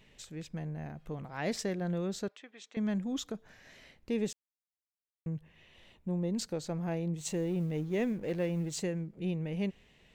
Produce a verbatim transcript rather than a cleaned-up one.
Hvis man er på en rejse eller noget, så typisk det, man husker, det er hvis nogle mennesker, som har inviteret en med hjem, eller inviteret en med hen.